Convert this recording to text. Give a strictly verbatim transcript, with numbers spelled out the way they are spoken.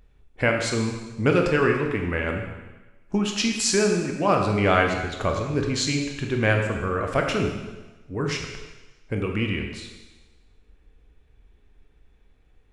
Handsome, military-looking man, whose chief sin it was in the eyes of his cousin that he seemed to demand from her affection, worship, and obedience.